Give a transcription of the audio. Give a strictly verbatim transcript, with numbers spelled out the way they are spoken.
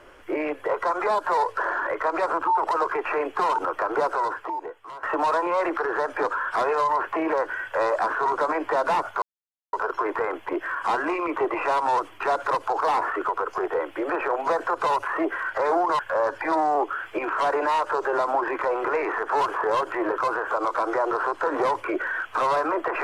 E è cambiato, è cambiato tutto quello che c'è intorno, è cambiato lo stile. Massimo Ranieri, per esempio, aveva uno stile eh, assolutamente adatto per quei tempi, al limite diciamo già troppo classico per quei tempi. Invece Umberto Tozzi è uno eh, più infarinato della musica inglese, forse oggi le cose stanno cambiando sotto gli occhi, probabilmente c'è